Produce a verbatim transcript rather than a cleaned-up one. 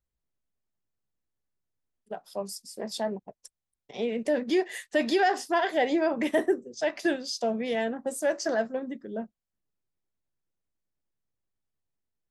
لا خالص، ما سمعتش عنه حتى. يعني انت بتجيب انت بتجيب اسماء غريبة بجد. شكله مش طبيعي، انا ما سمعتش الافلام دي كلها.